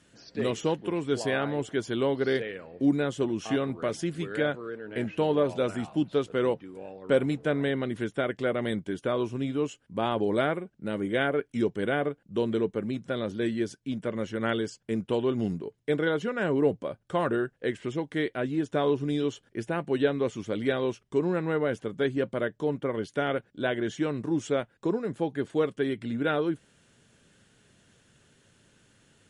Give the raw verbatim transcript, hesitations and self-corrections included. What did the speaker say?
Nosotros deseamos que se logre una solución pacífica en todas las disputas, pero permítanme manifestar claramente, Estados Unidos va a volar, navegar y operar donde lo permitan las leyes internacionales en todo el mundo. En relación a Europa, Carter expresó que allí Estados Unidos está apoyando a sus aliados con una nueva estrategia para contrarrestar la agresión rusa con un enfoque fuerte y equilibrado y